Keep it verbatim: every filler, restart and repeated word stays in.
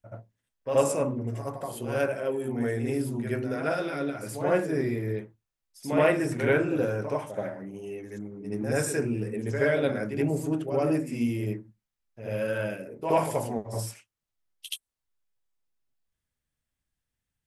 بصل متقطع صغير قوي ومايونيز وجبنه. لا لا لا، سمايلي سمايلز جريل آه، تحفه يعني، من من الناس اللي اللي فعلا قدموا فود كواليتي آه، تحفه في مصر.